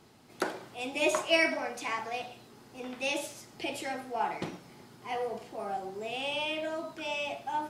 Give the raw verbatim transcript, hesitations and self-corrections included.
In this airborne tablet, in this pitcher of water, I will pour a little bit of